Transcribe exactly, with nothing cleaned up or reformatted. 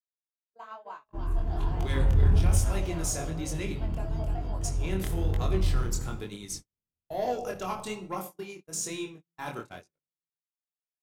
Where, where just like in the seventies and eighties, this handful of insurance companies all adopting roughly the same advertising.